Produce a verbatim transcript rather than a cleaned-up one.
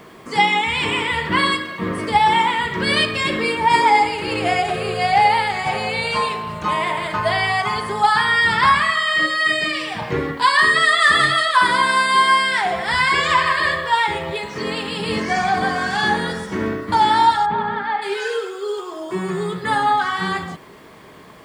Stand back, stand back and behave, and that is why I, I thank you, Jesus. Oh, you know I